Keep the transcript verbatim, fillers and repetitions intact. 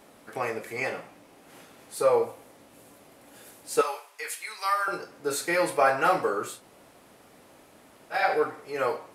playing the piano. So, so if you learn the scales by numbers, that would, you know,